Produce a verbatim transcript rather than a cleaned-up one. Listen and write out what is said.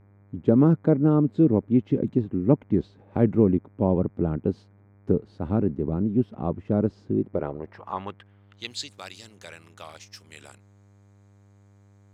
جمع کرنہٕ آمژٕ رۄپیہِ چھِ أکِس لۄکٹِس ہائیڈرولک پاور پلانٹس تہٕ سہارٕ دِوان یُس آبشارس سۭتۍ بناونہٕ چھُ آمُت، ییٚمہِ سۭتۍ واریاہن گرن گاش چھُ میلان۔